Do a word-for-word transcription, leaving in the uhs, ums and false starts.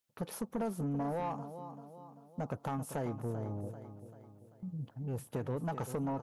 トキソプラズマは、なんか単細胞ですけど、なんかその